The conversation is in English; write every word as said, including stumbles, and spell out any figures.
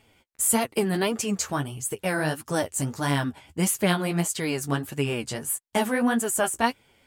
Set in the nineteen twenties, the era of glitz and glam, this family mystery is one for the ages. Everyone's a suspect,